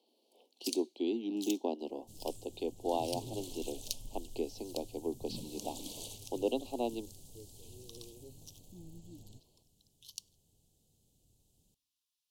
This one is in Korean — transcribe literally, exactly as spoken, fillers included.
기독교의 윤리관으로 어떻게 보아야 하는지를 함께 생각해 볼 것입니다. 오늘은 하나님